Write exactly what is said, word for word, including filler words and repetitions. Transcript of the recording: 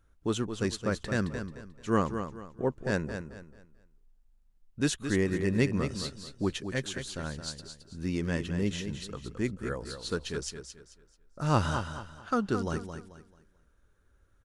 was replaced by timbre, drum, or pen. This created enigmas which exercised the imaginations of the big girls, such as, "Ah, how delightful!